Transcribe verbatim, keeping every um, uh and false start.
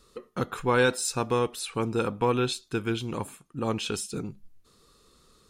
acquired suburbs from the abolished division of Launceston.